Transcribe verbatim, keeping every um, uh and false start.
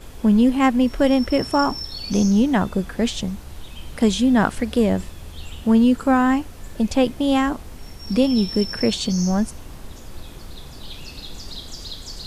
When you have me put in pitfall, then you not good Christian, 'cause you not forgive. When you cry and take me out, then you good Christian once.